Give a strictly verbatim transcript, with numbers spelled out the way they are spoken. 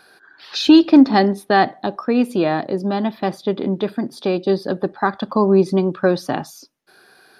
She contends that acrasia is manifested in different stages of the practical reasoning process.